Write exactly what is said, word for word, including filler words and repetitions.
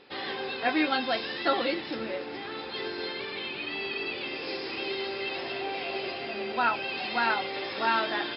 Everyone's like so into it. Wow, wow, wow, that